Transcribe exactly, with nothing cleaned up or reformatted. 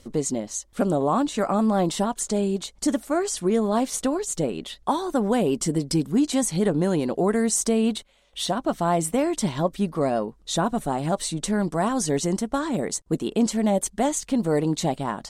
business. From the launch your online shop stage to the first real-life store stage, all the way to the did we just hit a million orders stage, Shopify is there to help you grow. Shopify helps you turn browsers into buyers with the internet's best converting checkout,